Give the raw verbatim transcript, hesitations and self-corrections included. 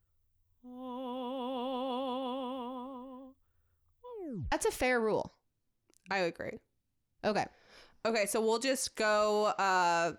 That's a fair rule. I agree. Okay. Okay, so we'll just go uh,